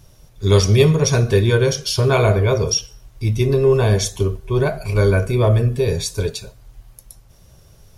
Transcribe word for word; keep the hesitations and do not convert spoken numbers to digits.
Los miembros anteriores son alargados y tienen una estructura relativamente estrecha.